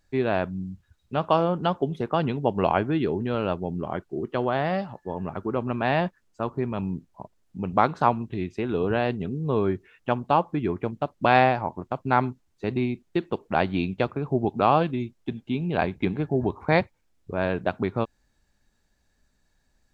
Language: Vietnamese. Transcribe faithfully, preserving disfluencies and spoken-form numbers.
khi là nó có nó cũng sẽ có những vòng loại, ví dụ như là vòng loại của châu Á hoặc vòng loại của Đông Nam Á. Sau khi mà họ- mình bắn xong thì sẽ lựa ra những người trong top, ví dụ trong top ba hoặc là top năm sẽ đi tiếp tục đại diện cho cái khu vực đó, đi chinh chiến với lại những cái khu vực khác. Và đặc biệt hơn